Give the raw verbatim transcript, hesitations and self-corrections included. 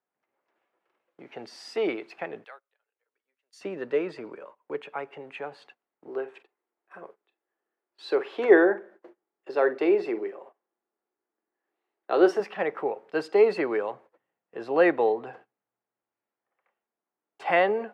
you can see, it's kind of dark down in there, but you can see the daisy wheel, which I can just lift out. So here is our daisy wheel. Now this is kind of cool. This daisy wheel is labeled ten